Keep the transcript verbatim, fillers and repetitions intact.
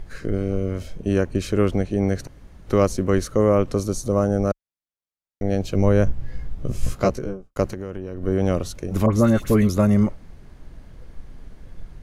i jakichś różnych innych sytuacji boiskowych, ale to zdecydowanie na osiągnięcie moje w, kate w kategorii jakby juniorskiej. Dwa zdania twoim zdaniem